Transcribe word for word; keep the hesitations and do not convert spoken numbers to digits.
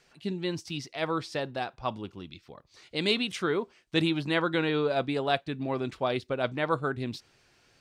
convinced he's ever said that publicly before. It may be true that he was never going to uh, be elected more than twice, but I've never heard him